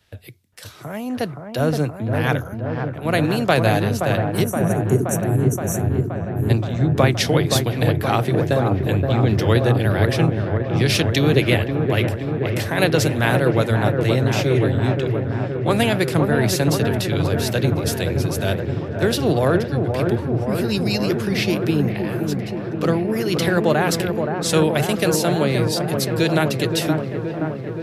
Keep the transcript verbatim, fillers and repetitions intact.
it kind of doesn't matter. And what I mean by that is that if and you by choice went and had coffee with them and, and you enjoyed that interaction, you should do it again. Like, it kind of doesn't matter whether or not they initiate or you do. One thing I've become very sensitive to as I've studied these things is that there's a large group of people who really, really appreciate being asked, but are really terrible at asking. So I think in some ways it's good not to get too